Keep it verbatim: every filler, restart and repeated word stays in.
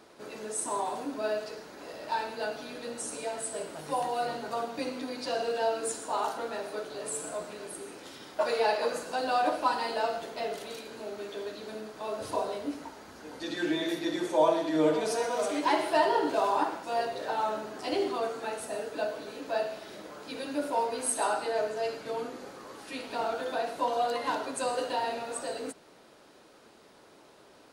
in the song, but I'm lucky you didn't see us like fall and bump into each other. That was far from effortless or easy. But yeah, it was a lot of fun. I loved every moment of it, even all the falling. Did you really, did you fall? Did you hurt yourself on stage? I fell a lot, but um, I didn't hurt myself, luckily. But even before we started, I was like, don't freak out if I fall. It happens all the time. I was telling